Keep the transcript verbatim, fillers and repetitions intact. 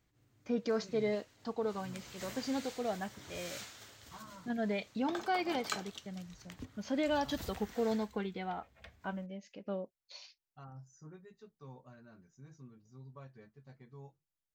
提供してるところが多いんですけど、私のところはなくて、なのでよんかいぐらいしかできてないんですよ。それがちょっと心残りではあるんですけど。あ、それでちょっとあれなんですね。そのリゾートバイトやってたけど、